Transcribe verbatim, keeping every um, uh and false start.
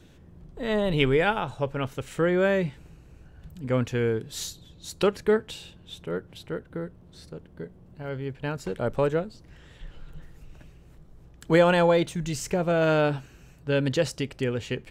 And here we are, hopping off the freeway, going to Stuttgart, Sturt, Stuttgart, Stuttgart, however you pronounce it, I apologize. We're on our way to discover the Majestic dealership